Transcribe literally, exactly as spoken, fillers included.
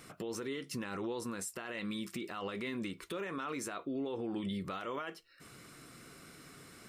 pozrieť na rôzne staré mýty a legendy, ktoré mali za úlohu ľudí varovať